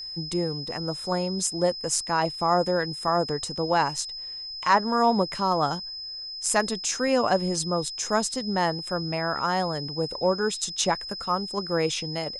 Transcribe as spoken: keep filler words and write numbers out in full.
doomed, and the flames lit the sky farther and farther to the west. Admiral McCulloch sent a trio of his most trusted men from Mare Island with orders to check the conflagration at